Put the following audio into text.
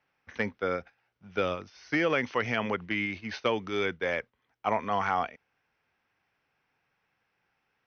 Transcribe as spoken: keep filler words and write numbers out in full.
I think the the ceiling for him would be he's so good that I don't know how